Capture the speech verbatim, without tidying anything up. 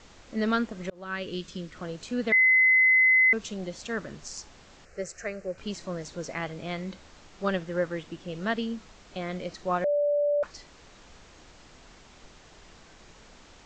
In the month of July eighteen twenty-two, there was an approaching disturbance. This tranquil peacefulness was at an end. One of the rivers became muddy, and its water